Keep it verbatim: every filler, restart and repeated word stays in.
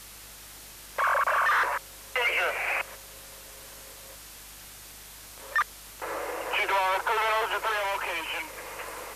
Two to our location.